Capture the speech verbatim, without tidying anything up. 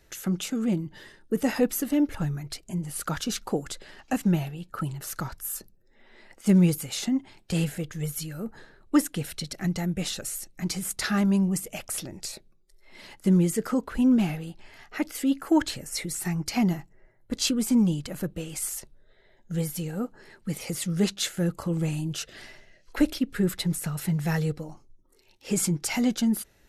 from Turin with the hopes of employment in the Scottish court of Mary, Queen of Scots. The musician, David Rizzio, was gifted and ambitious, and his timing was excellent. The musical Queen Mary had three courtiers who sang tenor, but she was in need of a bass. Rizzio, with his rich vocal range, quickly proved himself invaluable. His intelligence